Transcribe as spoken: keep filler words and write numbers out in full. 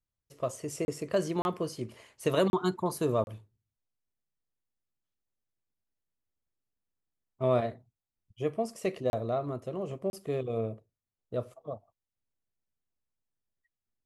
pas. C'est c'est- c'est quasiment impossible. C'est vraiment inconcevable. Ouais. Je pense que c'est clair là maintenant. Je pense que euh, il y a...